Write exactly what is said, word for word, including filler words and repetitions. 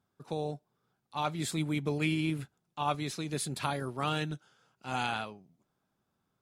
Obviously, we believe, obviously, this entire run, uh,